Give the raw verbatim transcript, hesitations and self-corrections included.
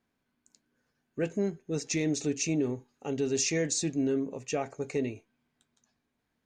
Written with James Luceno under the shared pseudonym of Jack McKinney.